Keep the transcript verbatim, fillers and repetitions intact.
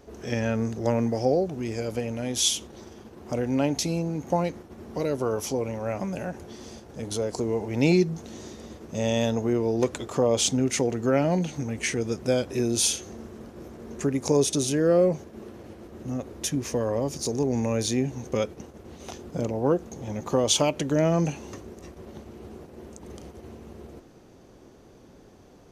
And lo and behold, we have a nice one hundred nineteen point whatever floating around there. Exactly what we need. And we will look across neutral to ground, make sure that that is pretty close to zero. Not too far off. It's a little noisy, but that'll work. And across hot to ground.